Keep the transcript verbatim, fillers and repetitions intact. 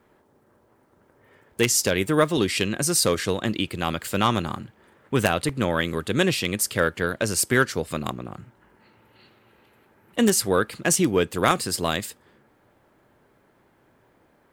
They study the revolution as a social and economic phenomenon, without ignoring or diminishing its character as a spiritual phenomenon. In this work, as he would throughout his life,